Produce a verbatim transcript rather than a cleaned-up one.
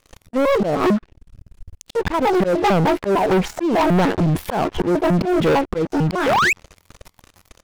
Therefore, he probably alone overseeing that himself was in danger of breaking down.